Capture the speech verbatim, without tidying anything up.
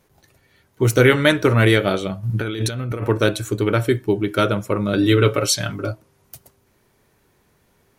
Posteriorment tornaria a Gaza, realitzant un reportatge fotogràfic publicat en forma de llibre per Sembra.